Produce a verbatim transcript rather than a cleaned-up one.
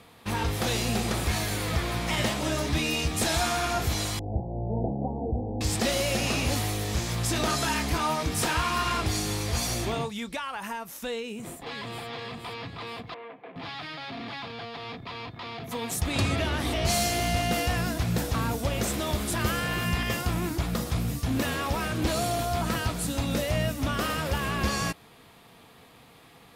You gotta have faith. Full speed ahead, I waste no time. Now I know how to live my life.